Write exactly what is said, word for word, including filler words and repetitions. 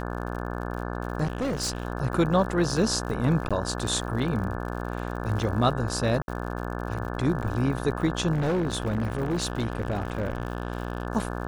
At this, I could not resist the impulse to scream, and your mother said, "I do believe the creature knows whenever we speak about her. Of